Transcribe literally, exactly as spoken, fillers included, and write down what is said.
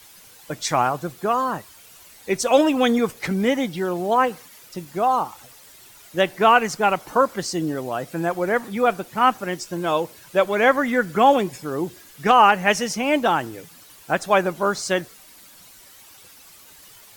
a child of God. It's only when you have committed your life to God that God has got a purpose in your life, and that whatever you have the confidence to know that whatever you're going through, God has his hand on you. That's why the verse said,